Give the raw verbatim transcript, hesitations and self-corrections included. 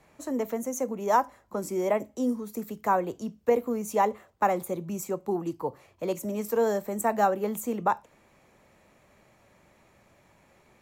en Defensa y Seguridad consideran injustificable y perjudicial para el servicio público. El exministro de Defensa, Gabriel Silva,